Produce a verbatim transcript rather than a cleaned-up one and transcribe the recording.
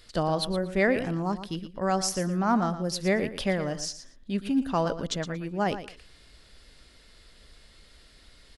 Dolls were very unlucky, or else their mama was very careless. You can call it whichever you like.